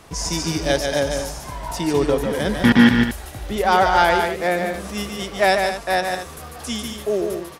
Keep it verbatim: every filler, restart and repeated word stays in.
C E S S T O W N B R I N C E S S T O